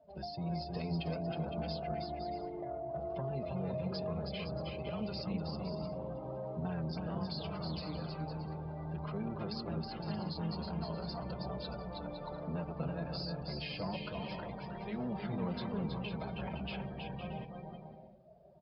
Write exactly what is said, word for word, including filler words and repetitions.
The sea's danger and mystery. A five-year exploration of the undersea world, man's last frontier. The crew have spent thousands of hours underwater. Nevertheless, in sharp conflict, they all feel a twinge of apprehension.